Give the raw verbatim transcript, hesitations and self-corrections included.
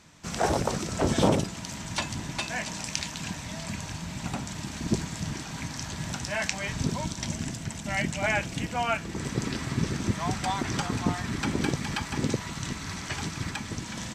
Jack, wait. Oop. All right, go ahead. Keep going. Don't walk so hard.